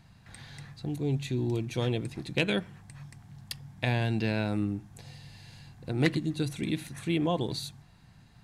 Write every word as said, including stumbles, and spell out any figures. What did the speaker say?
So I'm going to join everything together and um, make it into three three models.